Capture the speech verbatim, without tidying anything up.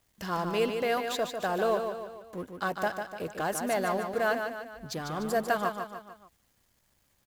धा मेल पेंवंक शकतालों पूण आतां एकाच मेलां उपरांत जाम जातां हांव.